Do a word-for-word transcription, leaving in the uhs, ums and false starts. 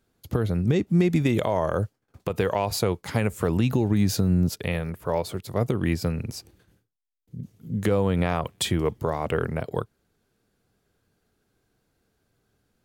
person. Maybe, maybe they are, but they're also kind of for legal reasons and for all sorts of other reasons going out to a broader network.